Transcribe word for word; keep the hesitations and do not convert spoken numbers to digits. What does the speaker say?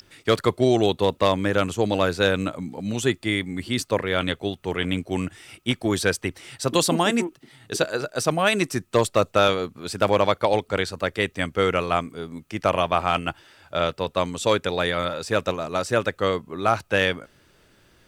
jotka kuuluu tuota, meidän suomalaiseen musiikkihistoriaan ja kulttuuriin niin kuin ikuisesti. Sä tuossa mainit, sä, sä mainitsit tuosta, että sitä voidaan vaikka olkkarissa tai keittiön pöydällä kitaraa vähän äh, tota, soitella ja sieltä, sieltäkö lähtee